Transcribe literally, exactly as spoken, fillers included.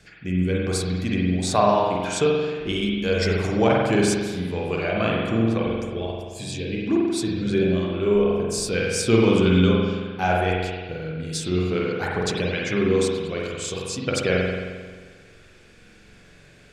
des nouvelles possibilités, des nouveaux sorts et tout ça. Et euh, je crois que ce qui va vraiment être cool, ça va pouvoir fusionner ploup, ces deux éléments-là, en fait, ce, ce module-là, avec, euh, bien sûr, euh, Aquatic Adventure, là, ce qui va être sorti, parce que